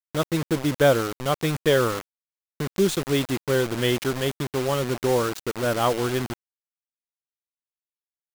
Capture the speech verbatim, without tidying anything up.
Nothing could be better, nothing fairer, conclusively declared the Major, making for one of the doors that led outward into